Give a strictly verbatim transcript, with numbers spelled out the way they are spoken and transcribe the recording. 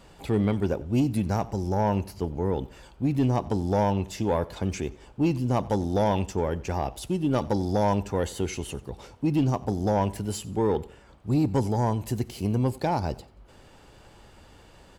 to remember that we do not belong to the world. We do not belong to our country. We do not belong to our jobs. We do not belong to our social circle. We do not belong to this world. We belong to the kingdom of God.